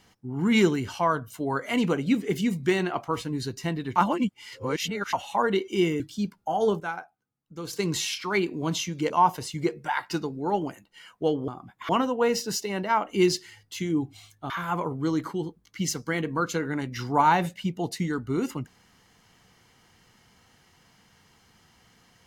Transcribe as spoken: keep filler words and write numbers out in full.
really hard for anybody. You've, if you've been a person who's attended a how hard it is to keep all of that, those things straight once you get office, you get back to the whirlwind. Well, um, one of the ways to stand out is to uh, have a really cool piece of branded merch that are going to drive people to your booth when